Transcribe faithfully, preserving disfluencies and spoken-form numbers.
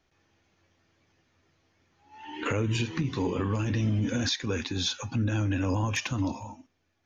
Crowds of people are riding escalators up and down in a large tunnel.